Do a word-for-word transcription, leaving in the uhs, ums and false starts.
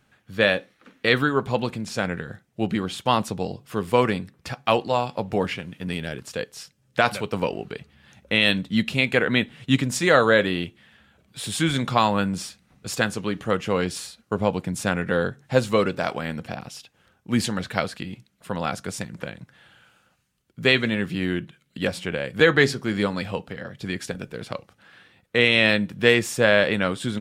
that every Republican senator will be responsible for voting to outlaw abortion in the United States. That's no. what the vote will be. And you can't get – I mean, you can see already so Susan Collins, ostensibly pro-choice Republican senator, has voted that way in the past. Lisa Murkowski from Alaska, same thing. They've been interviewed yesterday. They're basically the only hope here, to the extent that there's hope. And they said, you know, Susan